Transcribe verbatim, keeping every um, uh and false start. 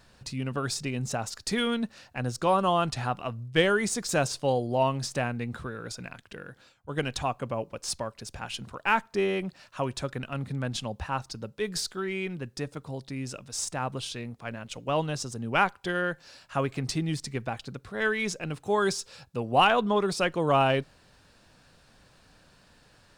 to university in Saskatoon and has gone on to have a very successful, long-standing career as an actor. We're going to talk about what sparked his passion for acting, how he took an unconventional path to the big screen, the difficulties of establishing financial wellness as a new actor, how he continues to give back to the prairies, and of course, the wild motorcycle ride.